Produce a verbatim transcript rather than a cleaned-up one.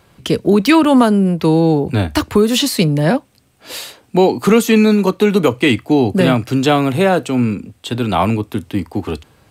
이렇게 오디오로만도 네. 딱 보여주실 수 있나요? 뭐 그럴 수 있는 것들도 몇 개 있고 그냥 네. 분장을 해야 좀 제대로 나오는 것들도 있고 그렇죠.